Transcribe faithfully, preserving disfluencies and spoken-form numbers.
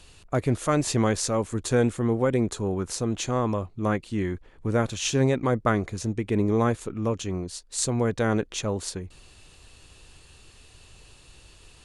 I can fancy myself returned from a wedding tour with some charmer, like you, without a shilling at my banker's and beginning life at lodgings, somewhere down at Chelsea.